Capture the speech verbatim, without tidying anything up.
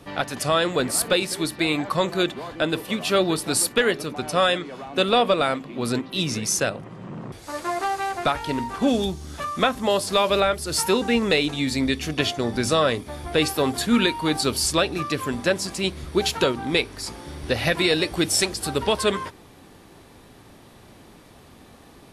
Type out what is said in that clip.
At a time when space was being conquered and the future was the spirit of the time, the lava lamp was an easy sell. Back in Poole, Mathmos lava lamps are still being made using the traditional design, based on two liquids of slightly different density which don't mix. The heavier liquid sinks to the bottom